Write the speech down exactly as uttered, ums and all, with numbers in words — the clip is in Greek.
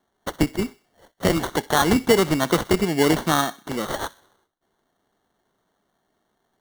σπίτι, θέλεις το καλύτερο δυνατό σπίτι που μπορείς να πληρώσεις.